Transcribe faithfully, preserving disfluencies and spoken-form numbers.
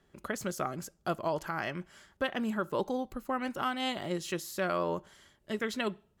Christmas songs of all time. But I mean, her vocal performance on it is just so, like, there's no